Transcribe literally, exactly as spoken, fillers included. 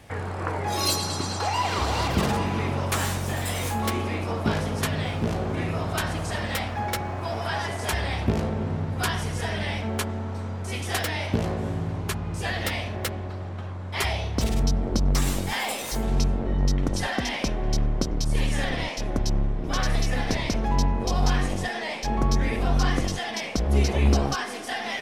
Three, four, five, six, seven, eight.